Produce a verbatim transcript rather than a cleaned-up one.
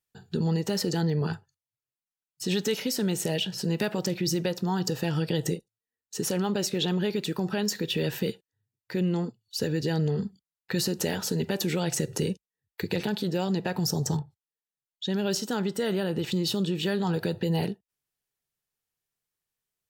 de mon état ce dernier mois. Si je t'écris ce message, ce n'est pas pour t'accuser bêtement et te faire regretter. C'est seulement parce que j'aimerais que tu comprennes ce que tu as fait, que non, ça veut dire non, que se taire, ce n'est pas toujours accepté, que quelqu'un qui dort n'est pas consentant. J'aimerais aussi t'inviter à lire la définition du viol dans le code pénal.